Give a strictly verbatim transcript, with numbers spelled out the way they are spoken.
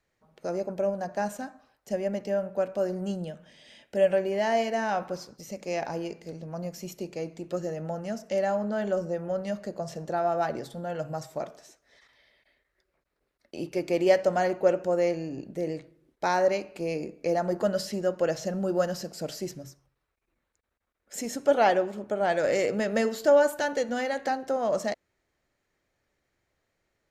había comprado una casa, se había metido en el cuerpo del niño. Pero en realidad era, pues dice que, hay, que el demonio existe y que hay tipos de demonios. Era uno de los demonios que concentraba varios, uno de los más fuertes. Y que quería tomar el cuerpo del, del padre, que era muy conocido por hacer muy buenos exorcismos. Sí, súper raro, súper raro. Eh, me, me gustó bastante, no era tanto, o sea,